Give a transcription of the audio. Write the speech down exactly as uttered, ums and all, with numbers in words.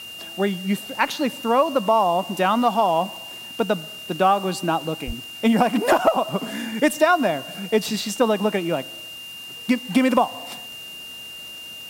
where you th- actually throw the ball down the hall, but the, the dog was not looking. And you're like, no, it's down there. And she, she's still like looking at you like, give, give me the ball.